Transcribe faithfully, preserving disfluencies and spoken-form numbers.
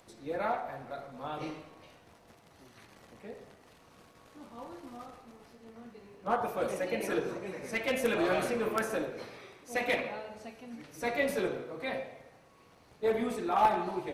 Era and Mark. Okay? So how is Mark not Not the first, second syllable. Second syllable, you are using the first syllable. Second. Second syllable, okay? They have used la and lu here.